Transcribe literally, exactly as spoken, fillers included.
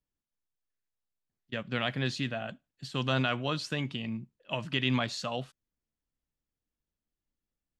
Yep, they're not going to see that. So then I was thinking of getting myself